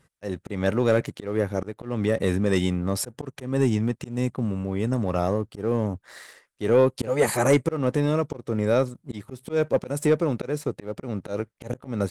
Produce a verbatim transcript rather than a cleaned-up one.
El primer lugar al que quiero viajar de Colombia es Medellín. No sé por qué Medellín me tiene como muy enamorado. Quiero, quiero, quiero viajar ahí, pero no he tenido la oportunidad. Y justo apenas te iba a preguntar eso, te iba a preguntar qué recomendaciones